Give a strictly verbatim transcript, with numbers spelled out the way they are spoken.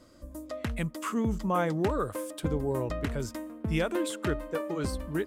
and prove my worth to the world, because the other script that was written